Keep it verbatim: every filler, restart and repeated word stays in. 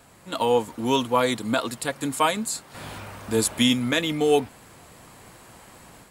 of worldwide metal detecting finds. There's been many more